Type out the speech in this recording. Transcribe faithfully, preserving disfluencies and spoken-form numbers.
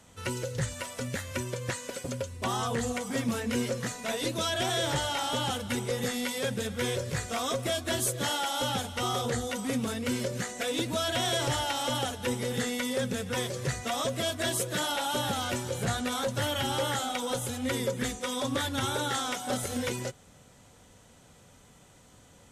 पाऊ भी मनी कई गोरे हार दिगरी बेबे तो के दस्तार पाऊ भी मनी कई गोरे हार दिगरी बेबे तो के दस्तार जाना तरा वसनी भी तो मना कसनी